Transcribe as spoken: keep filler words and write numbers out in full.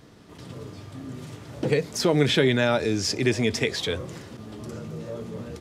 Okay, so what I'm going to show you now is editing a texture.